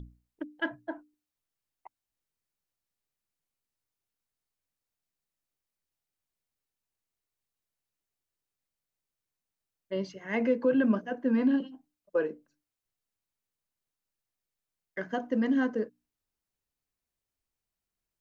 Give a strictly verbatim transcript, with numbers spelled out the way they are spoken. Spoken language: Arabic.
ماشي، حاجة كل ما خدت منها كبرت. أخدت منها ت...